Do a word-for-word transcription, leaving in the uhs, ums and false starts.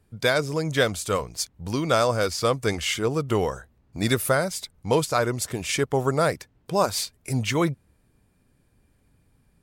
Dazzling gemstones. Blue Nile has something she'll adore. Need it fast? Most items can ship overnight. Plus, enjoy